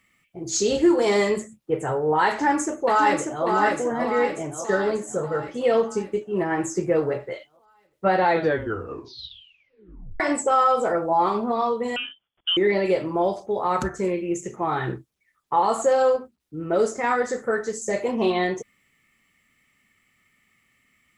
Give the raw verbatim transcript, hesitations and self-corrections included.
And she who wins gets a lifetime supply of L Y four hundred and sterling silver P L two fifty-nines to go with it. But I digress. Installs are long haul events. You're going to get multiple opportunities to climb. Also, most towers are purchased secondhand.